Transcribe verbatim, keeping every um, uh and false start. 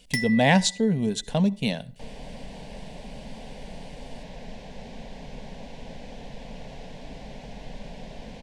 to the Master who has come again.